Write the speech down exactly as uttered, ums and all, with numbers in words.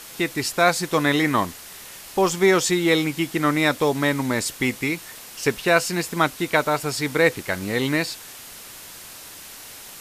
και τη στάση των Ελλήνων. Πώς βίωσε η ελληνική κοινωνία το μένουμε σπίτι, σε ποια συναισθηματική κατάσταση βρέθηκαν οι Έλληνες,